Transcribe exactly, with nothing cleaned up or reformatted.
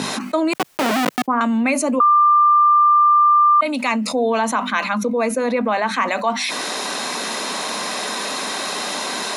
ตรงนี้ความไม่สะดวกได้มีการโทรศัพท์หาทางซูเปอร์ไวเซอร์เรียบร้อยแล้วค่ะแล้วก็